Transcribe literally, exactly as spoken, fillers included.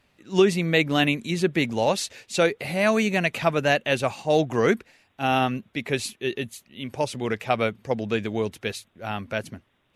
losing Meg Lanning is a big loss. So how are you going to cover that as a whole group? Um, because it's impossible to cover probably the world's best um, batsman.